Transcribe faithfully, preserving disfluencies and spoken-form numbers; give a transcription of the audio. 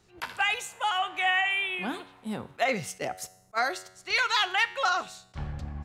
Baseball game. What? Ew. Baby steps. First, steal that lip gloss.